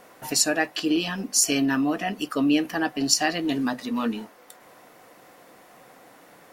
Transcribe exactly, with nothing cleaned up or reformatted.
La profesora y Killian se enamoran y comienzan a pensar en el matrimonio.